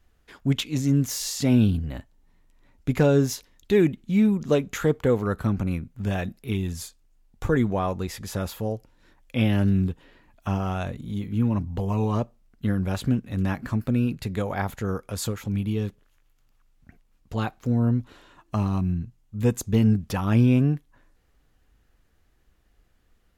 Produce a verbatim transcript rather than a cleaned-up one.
which is insane. Because, dude, you, like, tripped over a company that is pretty wildly successful, and uh, you, you want to blow up your investment in that company to go after a social media platform um, that's been dying.